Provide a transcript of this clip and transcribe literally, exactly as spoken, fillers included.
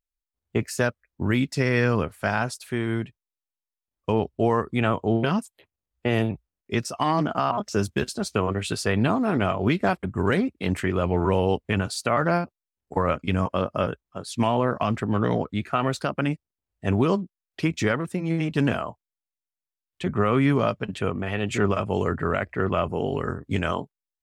except retail or fast food or, or you know, or nothing. And it's on us as business owners to say, no, no, no, we got a great entry-level role in a startup or a, you know, a, a, a smaller entrepreneurial e-commerce company, and we'll teach you everything you need to know to grow you up into a manager level or director level or, you know,